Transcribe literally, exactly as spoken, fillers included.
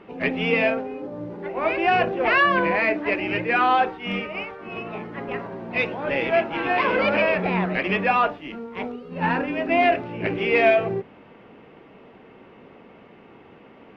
Addio. Buon viaggio. Grazie, arrivederci. E leviti. Arrivederci. Arrivederci. Addio.